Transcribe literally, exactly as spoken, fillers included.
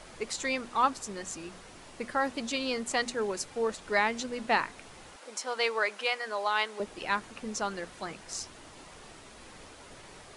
extreme obstinacy, the Carthaginian center was forced gradually back, until they were again in a line with the Africans on their flanks.